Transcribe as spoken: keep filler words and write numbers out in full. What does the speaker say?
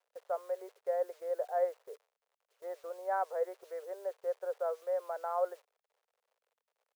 सम्मिलित कयल गेल अछि जे दुनिया भरिक विभिन्न क्षेत्र सभमे मनाओल